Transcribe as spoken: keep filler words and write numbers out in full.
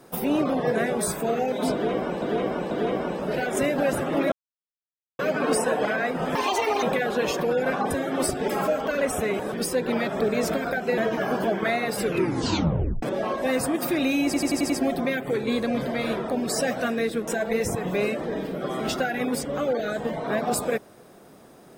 Vindo, né, os fogos, trazendo essa política do SEBRAE, que é a gestora, tentamos fortalecer o segmento turístico, a cadeia do comércio. É muito feliz, muito bem acolhida, muito bem, como o sertanejo sabe receber. Estaremos ao lado, né, dos prefeitos.